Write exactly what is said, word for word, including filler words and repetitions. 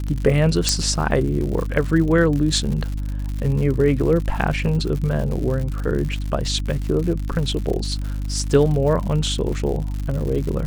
The bands of society were everywhere loosened, and the irregular passions of men were encouraged by speculative principles still more unsocial and irregular.